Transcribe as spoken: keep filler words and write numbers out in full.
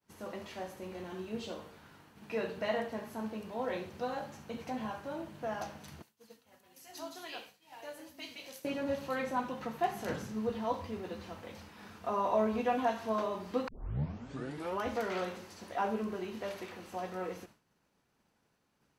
so interesting and unusual. Good, better than something boring, but it can happen that the department is totally not, doesn't fit because they don't have, for example, professors who would help you with a topic, uh, or you don't have a book or library. I wouldn't believe that because library is